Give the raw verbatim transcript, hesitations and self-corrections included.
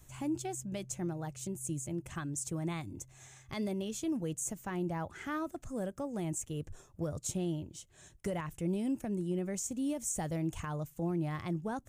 contentious midterm election season comes to an end, and the nation waits to find out how the political landscape will change. Good afternoon from the University of Southern California, and welcome